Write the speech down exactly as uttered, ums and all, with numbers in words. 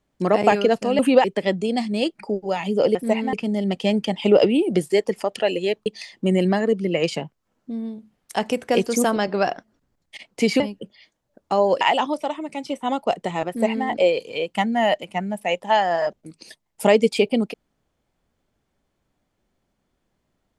مربع ايوه كده طالع. فهمت. شوفي بقى اتغدينا هناك، وعايزه اقول لك بس احنا امم كان المكان كان حلو قوي، بالذات الفتره اللي هي من المغرب للعشاء. امم اكيد كلتوا تشوفي سمك بقى. تشوف ايوه. او لا، هو صراحه ما كانش سمك وقتها، بس احنا امم آه، آه، كنا كنا ساعتها فرايد تشيكن